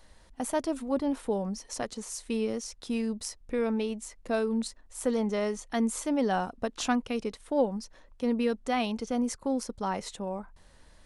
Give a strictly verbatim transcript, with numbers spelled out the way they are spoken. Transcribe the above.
A set of wooden forms such as spheres, cubes, pyramids, cones, cylinders, and similar but truncated forms can be obtained at any school supply store.